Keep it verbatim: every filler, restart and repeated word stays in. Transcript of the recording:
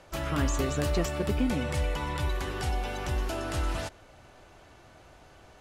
Prices are just the beginning.